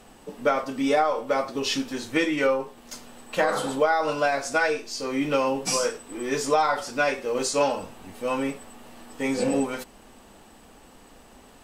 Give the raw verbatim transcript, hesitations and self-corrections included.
about to be out, about to go shoot this video. Cats was wilding last night, so you know, but it's live tonight though. It's on. You feel me? Things are moving.